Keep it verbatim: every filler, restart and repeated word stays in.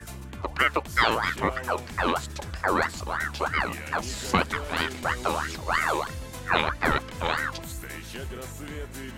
Встречать рассветы